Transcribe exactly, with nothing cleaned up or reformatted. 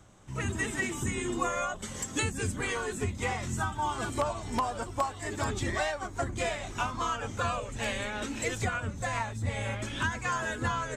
This ain't SeaWorld, this is real as it gets. I'm on a boat, motherfucker, don't you ever forget. I'm on a boat and it's going fast and I got another